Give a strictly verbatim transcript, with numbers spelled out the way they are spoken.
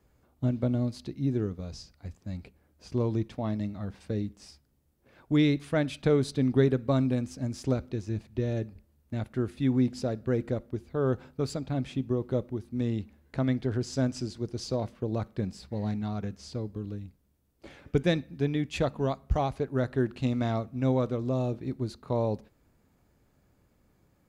unbeknownst to either of us, I think, slowly twining our fates. We ate French toast in great abundance and slept as if dead. After a few weeks, I'd break up with her, though sometimes she broke up with me, coming to her senses with a soft reluctance while I nodded soberly. But then the new Chuck Prophet record came out, No Other Love, it was called.